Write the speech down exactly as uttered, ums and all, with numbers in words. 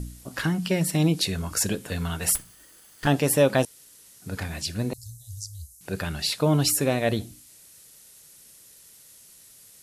関係性に注目するというものです。関係性を改善、部下が自分で考え始め、部下の思考の質が上がり、